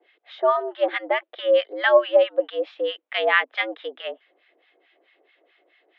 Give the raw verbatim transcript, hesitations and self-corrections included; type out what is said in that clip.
ꯁꯣꯝꯒꯤ ꯍꯟꯗꯛꯀꯤ ꯂꯧ ꯌꯩꯕꯒꯤꯁꯤ ꯀꯌꯥ ꯆꯪꯈꯤꯒꯦ?